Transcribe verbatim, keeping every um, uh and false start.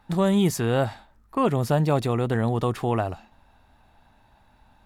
吞一死，各种三教九流的人物都出来了。